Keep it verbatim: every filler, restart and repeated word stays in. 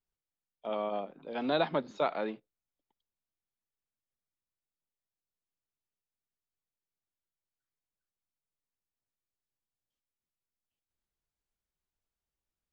اه، غناها لاحمد السقا دي.